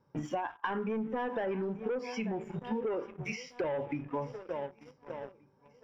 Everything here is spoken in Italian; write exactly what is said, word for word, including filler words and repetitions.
ambientata in un prossimo futuro distopico.